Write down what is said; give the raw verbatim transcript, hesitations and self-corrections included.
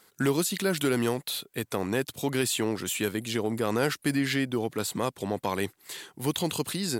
Le recyclage de l'amiante est en nette progression. Je suis avec Jérôme Garnage, P D G d'Europlasma, pour m'en parler. Votre entreprise